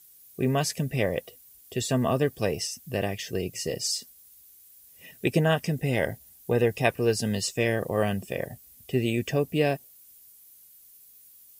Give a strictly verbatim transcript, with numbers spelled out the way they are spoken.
we must compare it to some other place that actually exists. We cannot compare whether capitalism is fair or unfair to the utopia